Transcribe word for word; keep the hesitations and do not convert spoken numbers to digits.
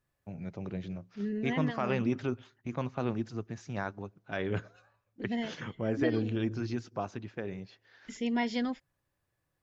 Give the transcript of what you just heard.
Não é tão grande, não. Não E é quando fala em não. litros, e quando fala em litros, eu penso em água. Aí eu... É. Mas é, Não, litros de espaço é diferente. você imagina